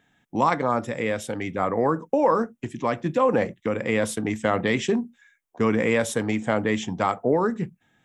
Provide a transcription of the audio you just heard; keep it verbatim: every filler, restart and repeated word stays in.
log on to A S M E dot org, or if you'd like to donate, go to A S M E Foundation, go to A S M E foundation dot org,